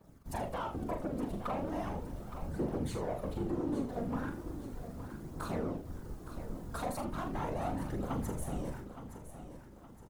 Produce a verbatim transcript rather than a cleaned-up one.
สายตาก็เป็นพิธีกรแล้วคือผมเชื่อว่าคนที่ดูดูผมมาเขาเขาสัมผัสได้แล้วนะถึงความเซ็กซี่